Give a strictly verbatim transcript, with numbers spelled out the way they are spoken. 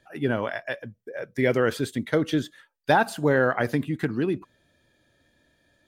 you know, the other assistant coaches. That's where I think you could really